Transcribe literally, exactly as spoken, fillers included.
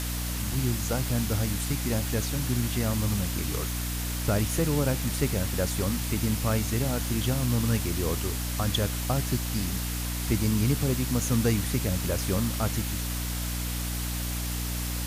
Bu yıl zaten daha yüksek bir enflasyon görüleceği anlamına geliyor. Tarihsel olarak yüksek enflasyon, Fed'in faizleri artıracağı anlamına geliyordu. Ancak artık değil. Fed'in yeni paradigmasında yüksek enflasyon artık